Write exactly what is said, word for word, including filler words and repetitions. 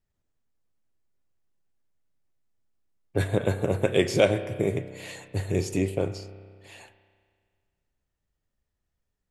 Exactly. His defense.